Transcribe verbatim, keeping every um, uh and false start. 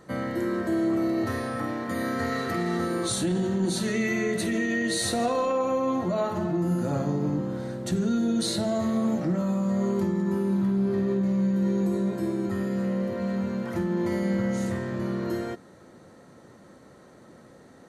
Sin city so one will go to some grove,